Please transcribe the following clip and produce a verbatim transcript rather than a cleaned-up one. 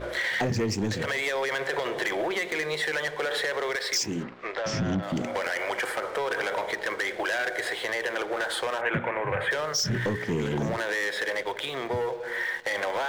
Esta medida obviamente contribuye a que el inicio del año escolar sea progresivo. Sí, da, sí, bueno, hay muchos factores, la congestión vehicular que se genera en algunas zonas de la conurbación, sí, okay, la comuna de Serena y Coquimbo, en Ovalle,